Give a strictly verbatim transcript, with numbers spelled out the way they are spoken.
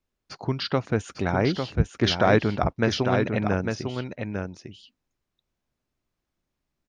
des Kunststoffes gleich, Kunststoffes Gestalt gleich, und Abmessungen, Gestalt und ändern, Abmessungen sich. ändern sich.